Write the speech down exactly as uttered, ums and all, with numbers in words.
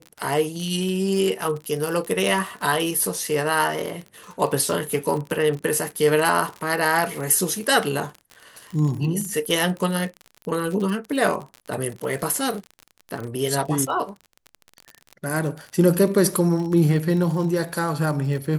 Hay, aunque no lo creas, hay sociedades o personas que compran empresas quebradas para resucitarlas y Ujú. se quedan con, al- con algunos empleados. También puede pasar, también ha Sí, pasado. claro. Sino que pues como mi jefe no son de acá, o sea, mi jefe